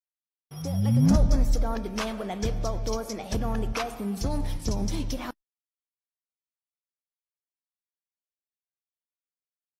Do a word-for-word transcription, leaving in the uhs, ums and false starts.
Like a coat when I sit on demand, when I live outdoors and I hit on the gas and zoom, zoom, get out.